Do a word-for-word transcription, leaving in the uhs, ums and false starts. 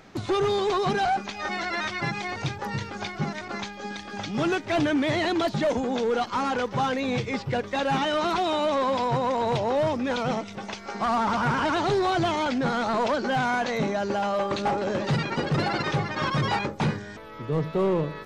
सुरूर मुल्कन में मशहूर आर बाणी इश्क करायो म्या ओला म्या ओला रे अल्लाह। दोस्तों